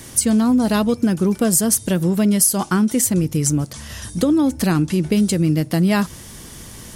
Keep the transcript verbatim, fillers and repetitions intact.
Национална работна група за справување со антисемитизмот. Доналд Трамп и Бенџамин Нетањаху